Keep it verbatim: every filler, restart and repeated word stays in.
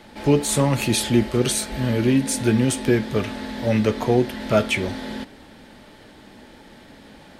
puts on his slippers and reads the newspaper on the coat patio.